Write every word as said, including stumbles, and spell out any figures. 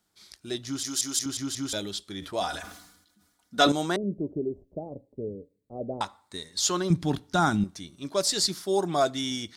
le giustizie allo spirituale. Dal momento che le scarpe adatte sono importanti in qualsiasi forma di